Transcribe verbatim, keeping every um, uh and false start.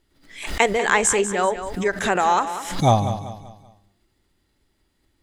and then I say, no, you're cut off. Oh.